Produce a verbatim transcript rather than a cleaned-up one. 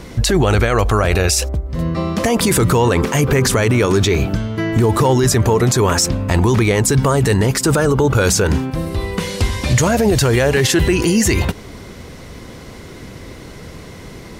to one of our operators. Thank you for calling Apex Radiology. Your call is important to us and will be answered by the next available person. Driving a Toyota should be easy.